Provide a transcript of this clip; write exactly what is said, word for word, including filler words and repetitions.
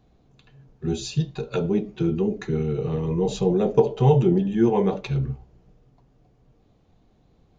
Le site abrite donc un ensemble important de milieux remarquables.